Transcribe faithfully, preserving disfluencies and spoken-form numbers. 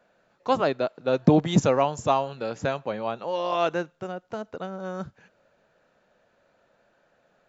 Cause like the the Dolby surround sound, the seven point one, oh the